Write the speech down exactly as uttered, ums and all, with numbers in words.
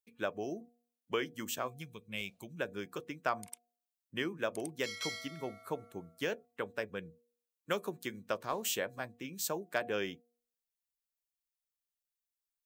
là bố, bởi dù sao nhân vật này cũng là người có tiếng tăm. Nếu là bố danh không chính ngôn không thuận chết trong tay mình, nói không chừng Tào Tháo sẽ mang tiếng xấu cả đời.